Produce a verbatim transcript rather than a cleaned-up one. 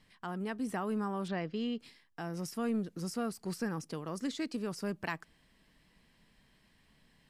Ale mňa by zaujímalo, že aj vy so, svojím, so svojou skúsenosťou rozlišujete vy o svojej praxi